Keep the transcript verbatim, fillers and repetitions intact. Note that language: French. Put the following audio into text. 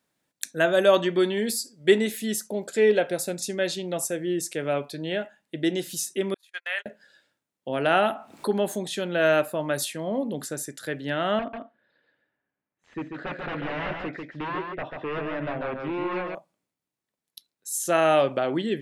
La valeur du bonus, bénéfice concret, la personne s'imagine dans sa vie ce qu'elle va obtenir, et bénéfice émotionnel. Voilà, comment fonctionne la formation, donc ça c'est très bien. C'est très très bien, c'est clé, parfait, rien à redire. Ça, bah oui,